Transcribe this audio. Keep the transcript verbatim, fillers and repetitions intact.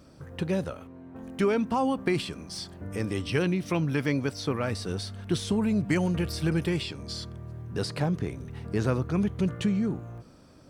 together to empower patients in their journey from living with psoriasis to soaring beyond its limitations. This campaign is our commitment to you.